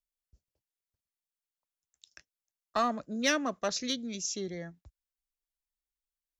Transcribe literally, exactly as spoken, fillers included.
ам няма последняя серия